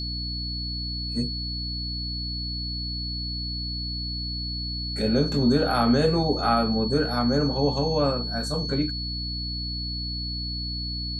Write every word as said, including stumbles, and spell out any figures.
إيه؟ كلمت مدير اعماله، ع- مدير اعماله، ما هو هو عصام كليك.